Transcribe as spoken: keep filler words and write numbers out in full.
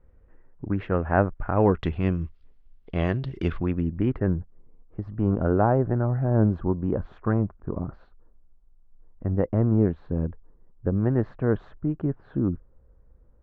we shall have power to him, and if we be beaten, his being alive in our hands will be a strength to us. And the Emir said, The minister speaketh sooth.